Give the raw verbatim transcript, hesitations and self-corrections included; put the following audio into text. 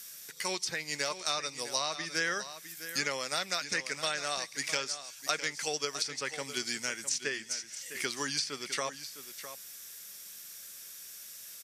coats hanging up out in the lobby there, you know, and I'm not taking mine off because I've been cold ever since I come to the United States because we're used to the tropics.